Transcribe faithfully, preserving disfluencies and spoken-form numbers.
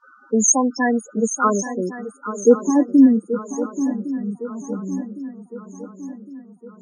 and sometimes dishonesty. We try to make it